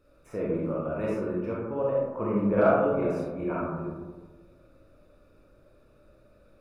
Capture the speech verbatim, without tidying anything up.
seguito all'arresto del Giappone con il grado di aspirante.